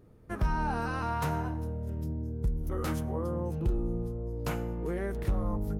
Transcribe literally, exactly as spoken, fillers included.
First world blue, where comfort